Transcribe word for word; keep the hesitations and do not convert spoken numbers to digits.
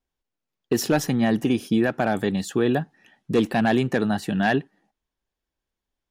Es la señal dirigida para Venezuela del canal internacional